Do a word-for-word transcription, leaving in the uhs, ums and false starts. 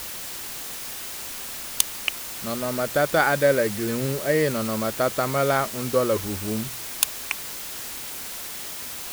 Nɔnɔmetata aɖe le gli ŋu eye nɔnɔmetata me la ŋdɔ le ʋuʋum.